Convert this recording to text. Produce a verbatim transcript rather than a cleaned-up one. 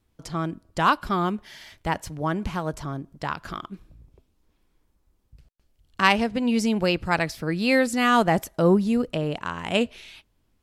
peloton dot com. That's one peloton dot com. I have been using Ouai products for years now. That's O U A I.